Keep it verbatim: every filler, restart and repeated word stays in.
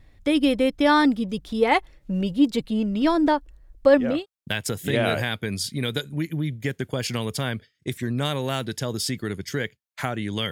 कीते गेदे ध्यान गी दिक्खियै मिगी जकीन निं औंदा, पर में That's a thing yeah. that happens. You know, that we, we get the question all the time. If you're not allowed to tell the secret of a trick, how do you learn?